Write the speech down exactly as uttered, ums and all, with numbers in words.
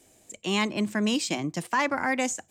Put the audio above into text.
and information to fiber artists